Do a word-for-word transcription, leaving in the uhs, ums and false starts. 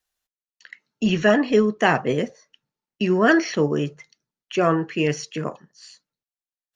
Ifan Huw Dafydd, Iwan Llwyd, John Pearce Jones.